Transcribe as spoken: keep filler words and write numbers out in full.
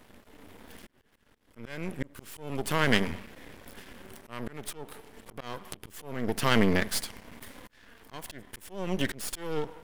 And then you perform the timing. I'm going to talk about performing the timing next. After you've performed, you can still